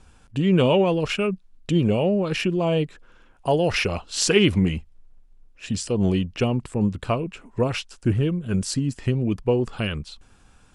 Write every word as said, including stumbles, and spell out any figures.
Do you know, Alyosha? Do you know, I should like... Alyosha, save me! She suddenly jumped from the couch, rushed to him, and seized him with both hands.